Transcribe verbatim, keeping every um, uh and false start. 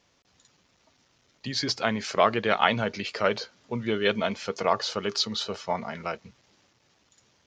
Dies ist eine Frage der Einheitlichkeit, und wir werden ein Vertragsverletzungsverfahren einleiten.